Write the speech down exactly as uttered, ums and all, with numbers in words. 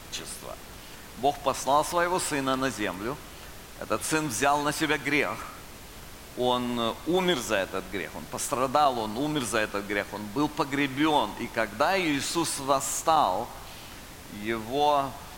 Бог послал своего Сына на землю. Этот Сын взял на себя грех. Он умер за этот грех. Он пострадал, Он умер за этот грех. Он был погребен. И когда Иисус восстал, Его